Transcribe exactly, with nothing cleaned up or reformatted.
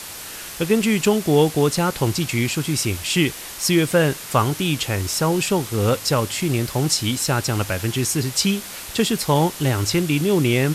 而根据中国国家统计局数据显示，四月份房地产销售额较去年同期下降了 百分之四十七， 这是从两千零六年